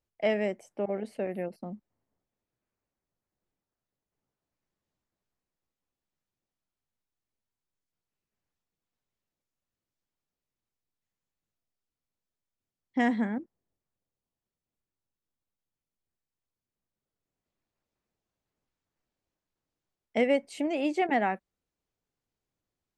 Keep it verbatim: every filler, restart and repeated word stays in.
Evet, doğru söylüyorsun. Hı hı. Evet, şimdi iyice merak.